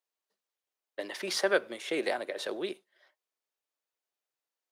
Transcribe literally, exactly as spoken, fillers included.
لأن في سبب من الشيء اللي أنا قاعد أسويه.